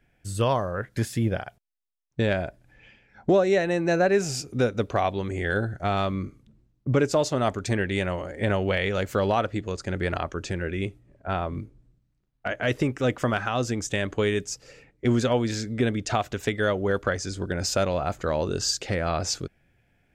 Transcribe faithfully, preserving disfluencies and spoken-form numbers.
bizarre to see that. Yeah. Well, yeah, and, and that is the the problem here. Um, but it's also an opportunity in a in a way. Like for a lot of people, it's going to be an opportunity. Um, I, I think like from a housing standpoint, it's it was always going to be tough to figure out where prices were going to settle after all this chaos with